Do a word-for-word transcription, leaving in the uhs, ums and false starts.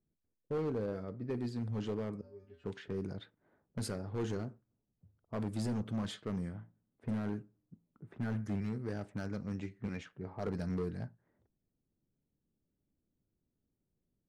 Öyle ya. Bir de bizim hocalar da böyle çok şeyler. Mesela hoca abi vize notumu açıklamıyor. Final final günü veya finalden önceki gün açıklıyor. Harbiden böyle.